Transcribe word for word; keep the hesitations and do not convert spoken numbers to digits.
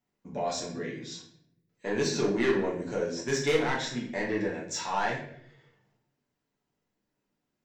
Boston Braves. And this is a weird one because this game actually ended in a tie.